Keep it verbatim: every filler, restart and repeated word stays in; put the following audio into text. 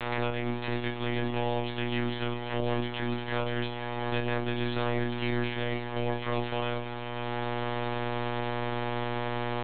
I'm typically involved in use of form tooth cutters that have the desired gear shape or profile.